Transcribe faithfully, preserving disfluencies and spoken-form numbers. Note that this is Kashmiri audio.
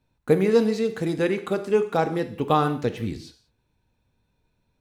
قمیضن ہٕنٛزِ خریدٲری خٲطرٕ کر مےٚ دُکان تجویز۔